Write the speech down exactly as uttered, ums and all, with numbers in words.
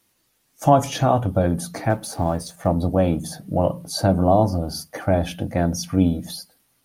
Five charter boats capsized from the waves, while several others crashed against reefs.